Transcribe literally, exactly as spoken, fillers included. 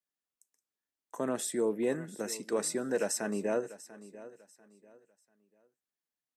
Conoció bien la situación de la sanidad.